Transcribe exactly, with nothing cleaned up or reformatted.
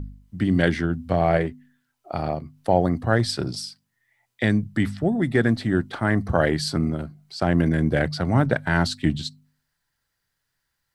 be measured by um, falling prices. And before we get into your time price and the Simon Index, I wanted to ask you just